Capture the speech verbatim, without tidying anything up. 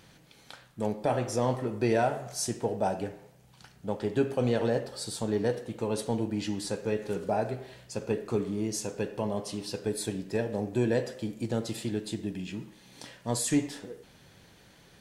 Donc par exemple, B A, c'est pour bague. Donc les deux premières lettres, ce sont les lettres qui correspondent au bijou. Ça peut être bague, ça peut être collier, ça peut être pendentif, ça peut être solitaire. Donc deux lettres qui identifient le type de bijou. Ensuite,